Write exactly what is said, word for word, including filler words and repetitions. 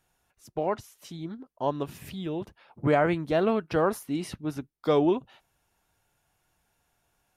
Sports team on the field wearing yellow jerseys with a goal.